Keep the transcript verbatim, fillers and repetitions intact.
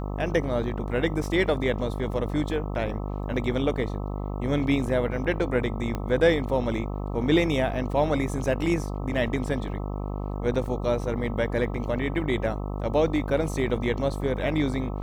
and technology to predict the state of the atmosphere for a future time and a given location. Human beings have attempted to predict the weather informally for millennia and formally since at least the nineteenth century. Weather forecasts are made by collecting quantitative data about the current state of the atmosphere and using